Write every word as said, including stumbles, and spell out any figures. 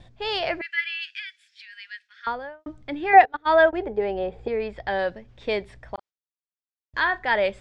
Hey everybody, it's Julie with Mahalo, and here at Mahalo we've been doing a series of kids class. I've got a